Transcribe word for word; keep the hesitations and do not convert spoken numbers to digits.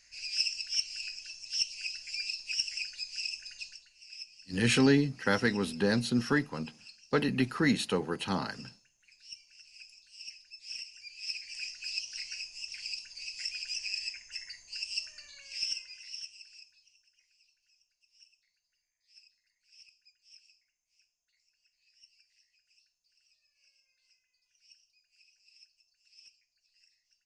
Initially, traffic was dense and frequent, but it decreased over time.